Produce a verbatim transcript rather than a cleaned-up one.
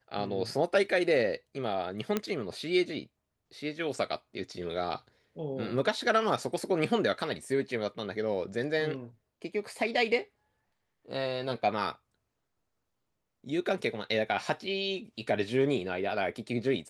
あの、うん。その大会で、今、日本チームの シーエージー、シーエージー 大阪っていうチームが、うんおう。昔からまあそこそこ日本ではかなり強いチームだったんだけど、全然、うん。結局最大で、えー、なんかまあ、有観客も、えー、だからはちいからじゅうにいの間、だから結局じゅうい